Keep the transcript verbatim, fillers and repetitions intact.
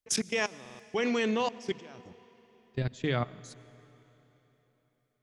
together when we're not together. De aceea